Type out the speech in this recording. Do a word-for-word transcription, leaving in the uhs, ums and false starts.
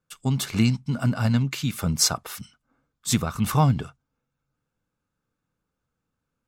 und lehnten an einem Kiefernzapfen. Sie waren Freunde.